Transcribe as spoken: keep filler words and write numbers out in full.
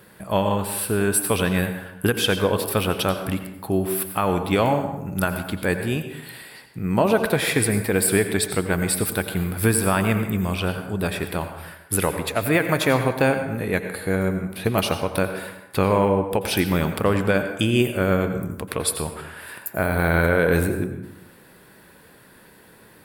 o stworzenie lepszego odtwarzacza plików audio na Wikipedii. Może ktoś się zainteresuje, ktoś z programistów takim wyzwaniem i może uda się to zrobić. A wy jak macie ochotę, jak ty masz ochotę, to poprzyj moją prośbę i e, po prostu e,